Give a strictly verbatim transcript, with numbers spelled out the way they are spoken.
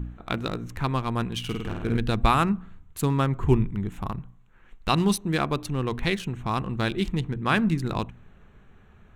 also als Kameramann in Stuttgart, bin mit der Bahn zu meinem Kunden gefahren. Dann mussten wir aber zu einer Location fahren und weil ich nicht mit meinem Dieselauto